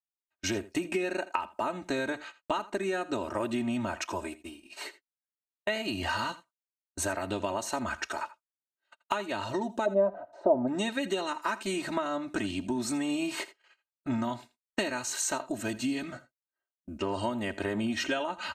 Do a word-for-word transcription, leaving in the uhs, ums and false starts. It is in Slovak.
že tiger a panter patria do rodiny mačkovitých. Ejha, zaradovala sa mačka. A ja, hlúpaňa, som nevedela, akých mám príbuzných. No, teraz sa uvediem. Dlho nepremýšľala